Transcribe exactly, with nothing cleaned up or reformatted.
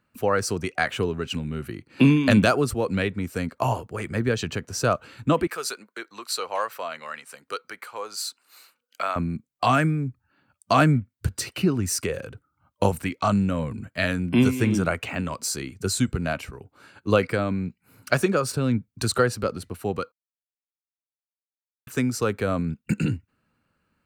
before I saw the actual original movie. Mm. And that was what made me think, oh, wait, maybe I should check this out. Not because it, it looks so horrifying or anything, but because um, I'm I'm particularly scared of the unknown and mm. the things that I cannot see, the supernatural. Like, um, I think I was telling Disgrace about this before, but things like um,